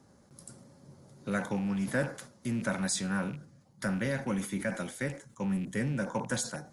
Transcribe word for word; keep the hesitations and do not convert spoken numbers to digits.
La comunitat internacional també ha qualificat el fet com intent de cop d'estat.